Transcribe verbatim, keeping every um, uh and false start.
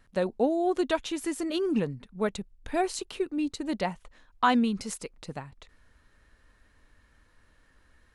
Though all the duchesses in England were to persecute me to the death, I mean to stick to that.